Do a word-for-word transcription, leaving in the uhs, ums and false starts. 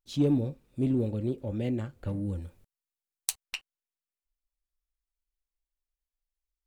chiemo miluongo ni omena kawuono.